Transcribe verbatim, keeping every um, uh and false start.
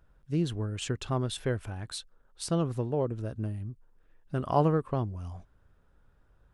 These were Sir Thomas Fairfax, son of the lord of that name, and Oliver Cromwell.